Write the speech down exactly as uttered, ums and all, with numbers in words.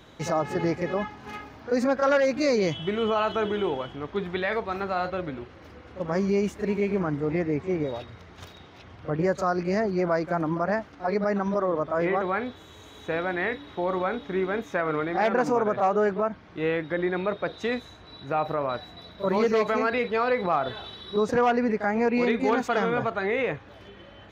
हिसाब से देखे तो तो इसमें कलर एक ही है, ये ब्लू ज़्यादातर ब्लू होगा इसमें, कुछ ब्लैक और पन्ना ज़्यादातर ब्लू। तो भाई ये इस तरीके की मंजोली देखिए, ये वाली बढ़िया चाल की है। ये भाई का नंबर है, आगे भाई नंबर और बताओ। Eight one seven eight four one three one seven one. Address और बता दो एक बार। ये गली नंबर पच्चीस जाफराबाद। और ये देखिए हमारी एक यहाँ और एक बाहर, दूसरे वाली भी दिखाएंगे। और ये गोल्ड में बताएंगे ये